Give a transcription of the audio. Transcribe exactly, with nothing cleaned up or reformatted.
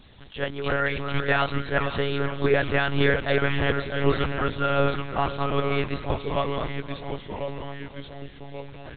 January two thousand seventeen, we are down here at Abraham Frozen Reserve. Possibly this possible.